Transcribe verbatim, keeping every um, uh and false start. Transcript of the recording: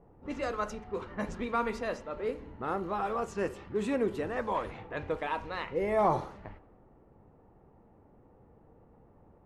dvacítku, zbývá mi šest, a ty? Mám dvacet dva, doženu tě, neboj. Tentokrát ne. Jo.